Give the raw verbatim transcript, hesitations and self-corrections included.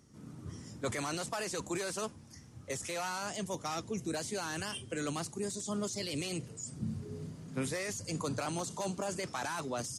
Lo que más nos pareció curioso es que va enfocado a cultura ciudadana, pero lo más curioso son los elementos. Entonces encontramos compras de paraguas,